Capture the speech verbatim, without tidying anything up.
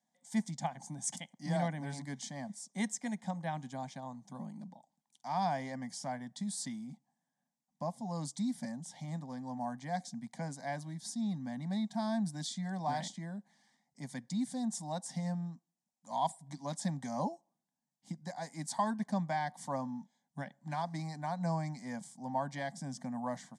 fifty times in this game. Yeah, you know what I mean? There's a good chance. It's going to come down to Josh Allen throwing the ball. I am excited to see Buffalo's defense handling Lamar Jackson because, as we've seen many, many times this year, last right. year, if a defense lets him off, lets him go, he, it's hard to come back from right. not being, not knowing if Lamar Jackson is going to rush for